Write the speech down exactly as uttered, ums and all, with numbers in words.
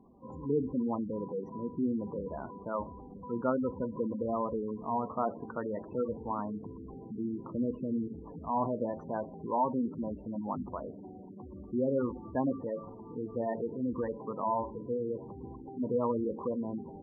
lives in one database, and it's viewing the data. So regardless of the modality, all across the cardiac service line, the clinicians all have access to all the information in one place. The other benefit is that it integrates with all the various modality equipment